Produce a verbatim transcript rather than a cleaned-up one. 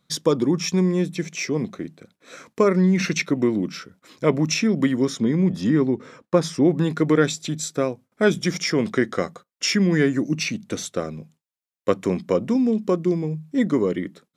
С подручным мне с девчонкой-то. Парнишечка бы лучше. Обучил бы его своему делу, пособника бы растить стал. А с девчонкой как? Чему я ее учить-то стану? Потом подумал-подумал и говорит: